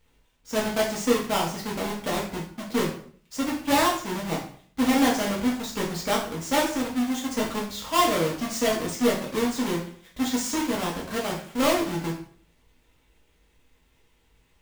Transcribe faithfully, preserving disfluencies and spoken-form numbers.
Så er det faktisk selv klar, så skal vi bare ikke det igen. Så det fjerde trin her, det handler altså om, at du får skabe skabt en salgsstrategi. Du skal tage kontrol over dit salg, der sker på internet. Du skal sikre dig, at der kommer en flow i det.